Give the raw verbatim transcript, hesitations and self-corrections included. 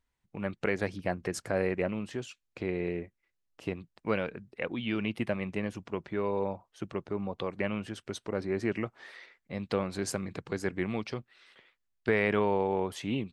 una empresa gigantesca de, de anuncios que, que, bueno, eh, Unity también tiene su propio, su propio motor de anuncios, pues por así decirlo, entonces también te puede servir mucho. Pero sí,